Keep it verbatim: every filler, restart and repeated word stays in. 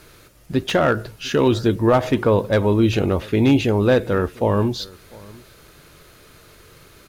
The chart shows the graphical evolution of Phoenician letter forms